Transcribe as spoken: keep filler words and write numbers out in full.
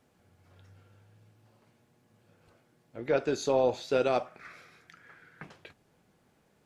I've got this all set up